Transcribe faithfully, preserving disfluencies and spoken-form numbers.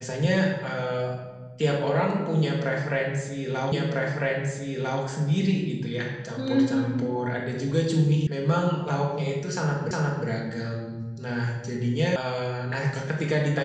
Biasanya, eee, tiap orang punya preferensi lauknya preferensi lauk sendiri gitu ya, Mmm. campur-campur, ada juga cumi. Memang lauknya itu sangat ber sangat beragam. Nah jadinya, eee, nah ke ketika dita